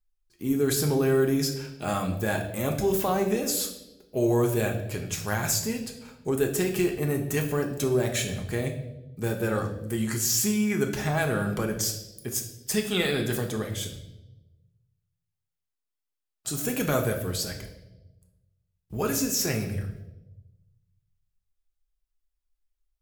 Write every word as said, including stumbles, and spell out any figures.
either similarities um, that amplify this, or that contrast it, or that take it in a different direction, okay? That that are that you could see the pattern, but it's it's taking it in a different direction. So think about that for a second. What is it saying here?